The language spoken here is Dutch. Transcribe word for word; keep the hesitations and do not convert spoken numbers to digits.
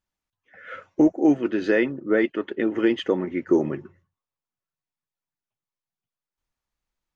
Ook over de zijn wij tot overeenstemming gekomen.